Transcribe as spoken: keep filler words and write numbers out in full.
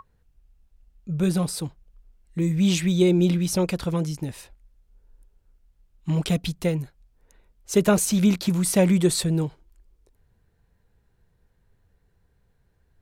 Besançon, le huit juillet mille huit cent quatre-vingt-dix-neuf. Mon capitaine, c'est un civil qui vous salue de ce nom.